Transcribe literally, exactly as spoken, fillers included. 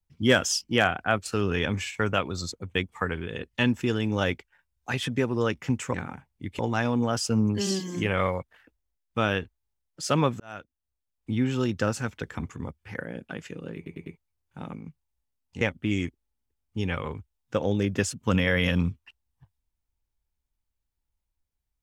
Yes. Yeah, absolutely. I'm sure that was a big part of it. And feeling like I should be able to like control, yeah, you control my own lessons, you Mm. know, but some of that usually does have to come from a parent. I feel like, um, can't be, you know, the only disciplinarian